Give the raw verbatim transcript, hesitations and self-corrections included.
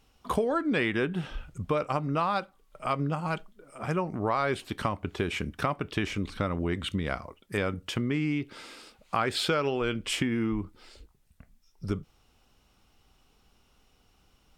Coordinated, but I'm not, I'm not, I don't rise to competition. Competition kind of wigs me out. And to me, I settle into the